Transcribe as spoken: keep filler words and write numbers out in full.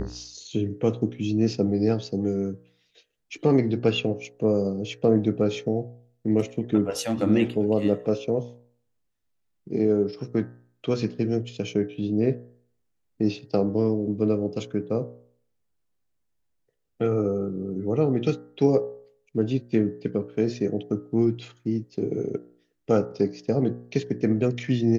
J'aime pas trop cuisiner, ça m'énerve, ça me. Je suis pas un mec de patience, je suis pas, je suis pas un mec de patience. Moi, je trouve que Impatient comme cuisiner, il mec, faut avoir de la ok. patience. Et euh, je trouve que toi, c'est très bien que tu saches euh, cuisiner. Et c'est un bon, bon avantage que tu as. Euh, voilà, mais toi, toi, tu m'as dit que tes, tes plats préférés, c'est entrecôte, frites, euh, pâtes, et cetera. Mais qu'est-ce que tu aimes bien cuisiner?